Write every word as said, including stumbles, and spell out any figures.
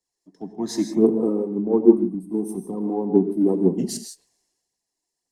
À propos, c'est que euh, le monde du business est un monde qui a des risques.